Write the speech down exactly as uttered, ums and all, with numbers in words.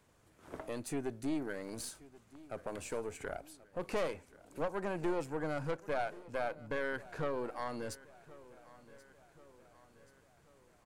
into the D-rings up on the shoulder straps. Okay, what we're going to do is we're going to hook that, that bare code on this